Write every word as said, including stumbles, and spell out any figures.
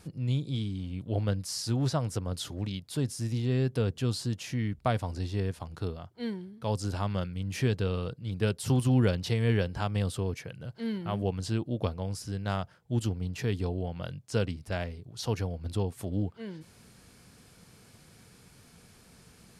你以我们实务上怎么处理，最直接的就是去拜访这些房客啊，嗯，告知他们明确的你的出租人签约人他没有所有权的，嗯，啊，我们是屋管公司，那屋主明确由我们这里在授权我们做服务，嗯。